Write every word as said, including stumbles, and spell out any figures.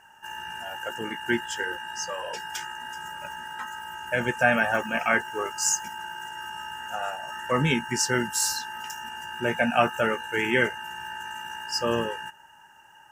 uh, Catholic preacher. So every time I have my artworks, uh, for me it deserves like an altar of prayer. So